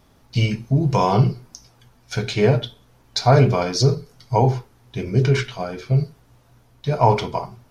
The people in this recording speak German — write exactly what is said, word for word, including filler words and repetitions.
Die U-Bahn verkehrt teilweise auf dem Mittelstreifen der Autobahn.